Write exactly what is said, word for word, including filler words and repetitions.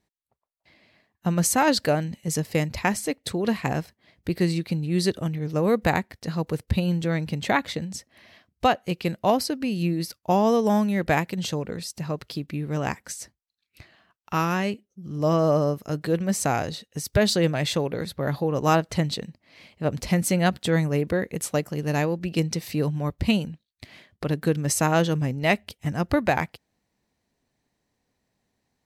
A massage gun is a fantastic tool to have because you can use it on your lower back to help with pain during contractions, but it can also be used all along your back and shoulders to help keep you relaxed. I love a good massage, especially in my shoulders where I hold a lot of tension. If I'm tensing up during labor, it's likely that I will begin to feel more pain. But a good massage on my neck and upper back